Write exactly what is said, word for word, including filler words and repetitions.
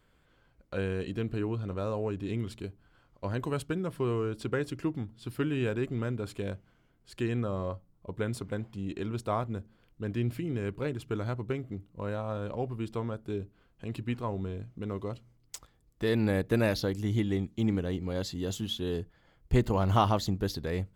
øh, i den periode, han har været over i det engelske. Og han kunne være spændende at få øh, tilbage til klubben. Selvfølgelig er det ikke en mand, der skal, skal ind og, og blande sig blandt de elleve startende, men det er en fin øh, breddespiller her på bænken, og jeg er overbevist om, at øh, han kan bidrage med, med noget godt. Den, øh, den er jeg så ikke lige helt enig med dig i, må jeg sige. Jeg synes, øh, Pedro han har haft sine bedste dage.